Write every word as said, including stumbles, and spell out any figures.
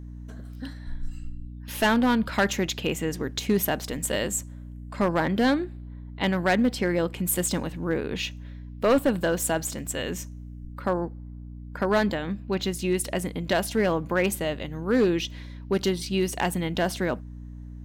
Found on cartridge cases were two substances, corundum and a red material consistent with rouge. Both of those substances, cor- corundum, which is used as an industrial abrasive, and rouge, which is used as an industrial